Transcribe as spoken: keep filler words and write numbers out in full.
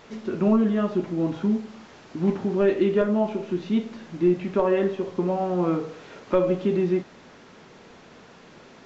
dont le lien se trouve en dessous. Vous trouverez également sur ce site des tutoriels sur comment euh, fabriquer des écrans.